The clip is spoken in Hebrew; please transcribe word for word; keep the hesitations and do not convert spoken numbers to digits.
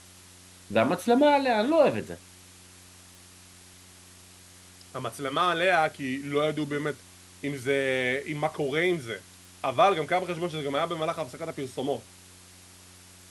והמצלמה עליה, אני לא אוהב את זה. המצלמה עליה כי לא ידעו באמת אם זה, אם מה קורה עם זה. אבל גם כמה חשבון שזה גם היה במהלך הפסקת הפרסומות.